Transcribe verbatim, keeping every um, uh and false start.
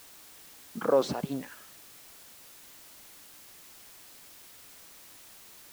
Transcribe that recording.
Rosarina.